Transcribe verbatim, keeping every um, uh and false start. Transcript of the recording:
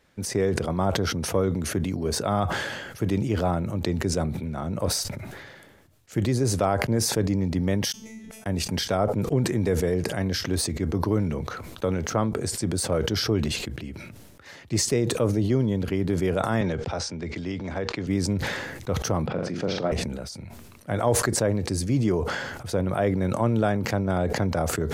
potenziell dramatischen Folgen für die U S A, für den Iran und den gesamten Nahen Osten. Für dieses Wagnis verdienen die Menschen in den Vereinigten Staaten und in der Welt eine schlüssige Begründung. Donald Trump ist sie bis heute schuldig geblieben. Die State of the Union-Rede wäre eine passende Gelegenheit gewesen, doch Trump hat sie verstreichen lassen. Ein aufgezeichnetes Video auf seinem eigenen Online-Kanal kann dafür